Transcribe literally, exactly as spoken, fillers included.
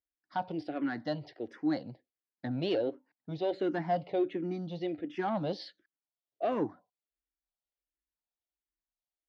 happens to have an identical twin, Emil, who's also the head coach of Ninjas in Pajamas. Oh!